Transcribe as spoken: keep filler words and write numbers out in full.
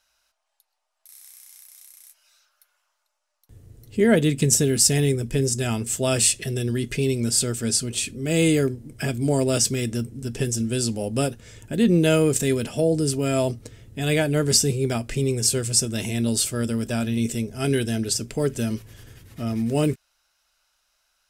Here I did consider sanding the pins down flush and then repainting the surface, which may or have more or less made the, the pins invisible, but I didn't know if they would hold as well, and I got nervous thinking about painting the surface of the handles further without anything under them to support them. Um, one